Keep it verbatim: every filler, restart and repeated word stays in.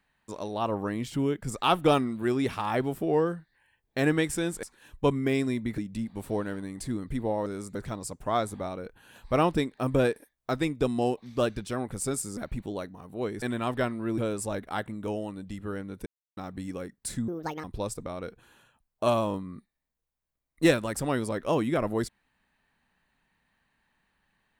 a lot of range to it because I've gone really high before and it makes sense, but mainly because deep before and everything too, and people are always they're kind of surprised about it. But I don't think, um, but I think the mo like the general consensus is that people like my voice, and then I've gotten really because like I can go on the deeper end of things, and not be like too like nonplussed about it. Um, yeah, like somebody was like, "Oh, you got a voice."